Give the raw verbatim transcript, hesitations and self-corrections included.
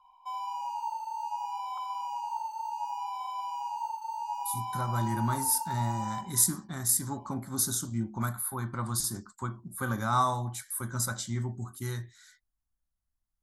Que trabalheira, mas é, esse, esse vulcão que você subiu, como é que foi para você? Foi, foi legal? Tipo, foi cansativo? Porque